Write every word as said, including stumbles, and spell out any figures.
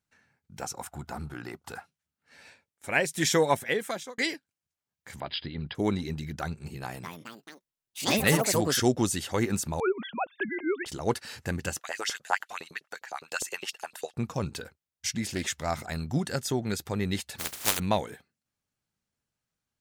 das auf Gudambel lebte. »Freist die Show auf Elfer, Schoki?« quatschte ihm Toni in die Gedanken hinein. Nein, nein, nein. Schnell, Schnell zog Schoko sich Heu ins Maul und schmatzte gehörig laut, damit das bayerische Bergpony mitbekam, dass er nicht antworten konnte. Schließlich sprach ein gut erzogenes Pony nicht mit vollem Maul.